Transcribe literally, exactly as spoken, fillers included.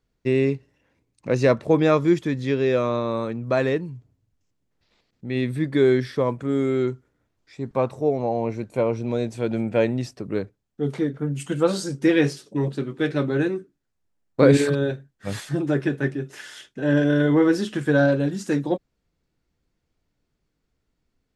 Et vas-y, à première vue, je te dirais un- une baleine. Mais vu que je suis un peu. Je sais pas trop, on va- je vais te faire, je vais demander de, faire- de me faire une liste, s'il te plaît. Ok, comme- parce que de toute façon, c'est terrestre, donc ça peut pas être la baleine. Ouais, Mais je... euh, ouais. t'inquiète, t'inquiète. Euh, ouais, vas-y, je te fais la, la liste avec grand.